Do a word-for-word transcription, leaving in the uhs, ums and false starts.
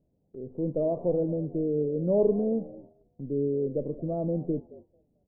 Eh, fue un trabajo realmente enorme de, de aproximadamente